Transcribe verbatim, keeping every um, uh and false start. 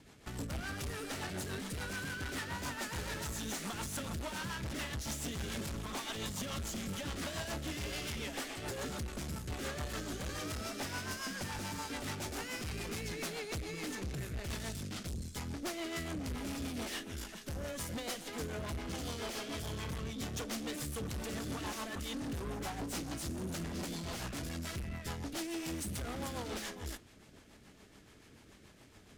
Please don't